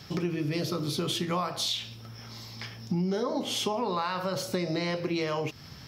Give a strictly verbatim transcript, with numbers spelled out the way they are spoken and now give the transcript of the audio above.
sobrevivência dos seus filhotes. Não só lavas tenebriel,